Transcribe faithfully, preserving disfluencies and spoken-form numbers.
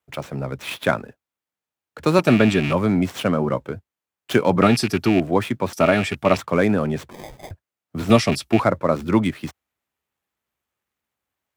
czasem nawet w ściany. Kto zatem będzie nowym mistrzem Europy? Czy obrońcy tytułu Włosi postarają się po raz kolejny o niespotykaną, wznosząc puchar po raz drugi w historii?